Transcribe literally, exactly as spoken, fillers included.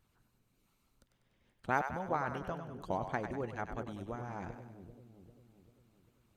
ครับเมื่อวานนี้ต้องขออภัยด้วยนะครับพอดีว่า